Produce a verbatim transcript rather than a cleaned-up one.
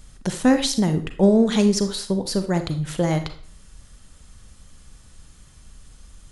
The first note, all Hazel's thoughts of Reddin fled.